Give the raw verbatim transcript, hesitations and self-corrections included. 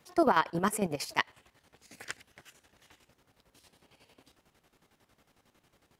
人はいませんでした。